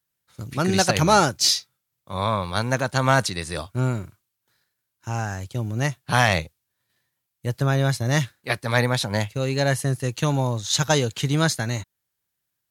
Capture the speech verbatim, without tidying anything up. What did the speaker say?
真ん中玉内。うん、真ん中玉内ですよ。うん。はい、今日もね。はい。やってまいりましたね。やってまいりましたね。今日五十嵐先生、今日も社会を切りましたね。